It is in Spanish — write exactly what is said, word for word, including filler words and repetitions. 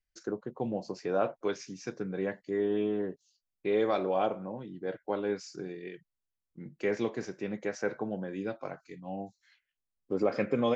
creo que como sociedad, pues sí se tendría que, que evaluar, ¿no? Y ver cuál es, eh, qué es lo que se tiene que hacer como medida para que no, pues la gente no